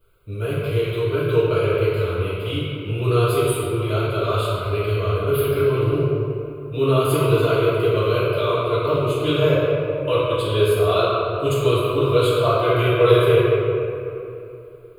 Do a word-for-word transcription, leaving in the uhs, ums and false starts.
میں کھیتوں میں دوپہر کے کھانے کی مناسب سہولیات تلاش کرنے کے بارے میں فکر مند ہوں۔ مناسب غذائیت کے بغیر کام کرنا مشکل ہے، اور پچھلے سال کچھ مزدور غش کھا کر گر پڑے تھے۔